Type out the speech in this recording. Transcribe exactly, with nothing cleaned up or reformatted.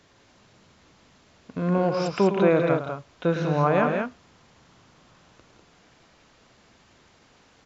Ну что ты это? Ты злая?